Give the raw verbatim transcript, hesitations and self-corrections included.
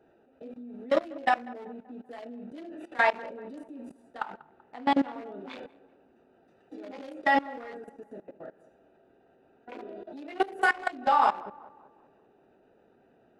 if you really made up a moldy pizza and you didn't describe it and you just used stuff, and then no one would know. You replace general words with specific words. Even if it's not like dog.